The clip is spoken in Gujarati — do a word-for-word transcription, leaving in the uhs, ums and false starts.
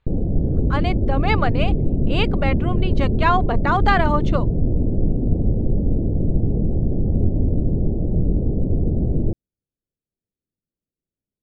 અને તમે મને એક બેડરૂમની જગ્યાઓ બતાવતા રહો છો.